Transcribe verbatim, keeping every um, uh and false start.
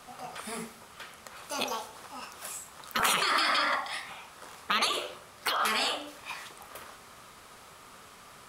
Okay. Okay. Ready? Go. Ready?